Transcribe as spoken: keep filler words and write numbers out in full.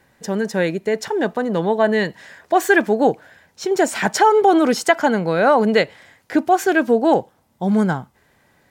저는 저 아기 때 천 몇 번이 넘어가는 버스를 보고 심지어 사천 번으로 시작하는 거예요. 근데 그 버스를 보고 어머나